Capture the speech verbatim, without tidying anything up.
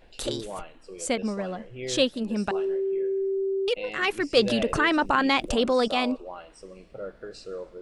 Teeth, so said Marilla, right here, shaking him by. Right Didn't I forbid you to climb up on that table again? So when you put our cursor over